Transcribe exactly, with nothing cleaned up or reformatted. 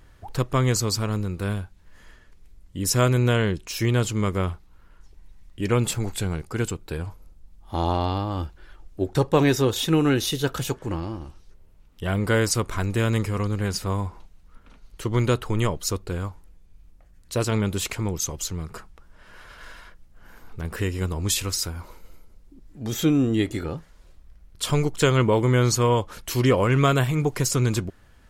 옥탑방에서 살았는데 이사하는 날 주인 아줌마가 이런 청국장을 끓여줬대요. 아, 옥탑방에서 신혼을 시작하셨구나. 양가에서 반대하는 결혼을 해서 두 분 다 돈이 없었대요. 짜장면도 시켜 먹을 수 없을 만큼. 난 그 얘기가 너무 싫었어요. 무슨 얘기가? 청국장을 먹으면서 둘이 얼마나 행복했었는지